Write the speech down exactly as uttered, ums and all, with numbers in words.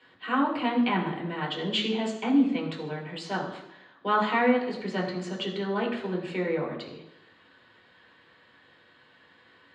How can Emma imagine she has anything to learn herself, while Harriet is presenting such a delightful inferiority?